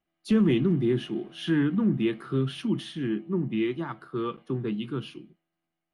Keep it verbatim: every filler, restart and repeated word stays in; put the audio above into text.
尖尾弄蝶属是弄蝶科竖翅弄蝶亚科中的一个属。